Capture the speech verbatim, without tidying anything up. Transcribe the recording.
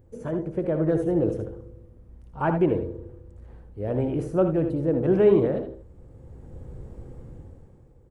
Scientific evidence नहीं मिल सका, आज भी नहीं। यानी इस वक्त जो चीज़ें मिल रही हैं